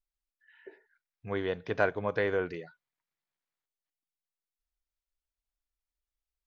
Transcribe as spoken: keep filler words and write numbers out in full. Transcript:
Muy bien, ¿qué tal? ¿Cómo te ha ido el día?